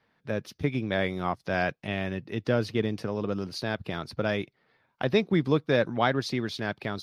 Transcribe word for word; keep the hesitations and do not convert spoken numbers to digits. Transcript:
that's piggybacking off that, and it, it does get into a little bit of the snap counts. But I, I think we've looked at wide receiver snap counts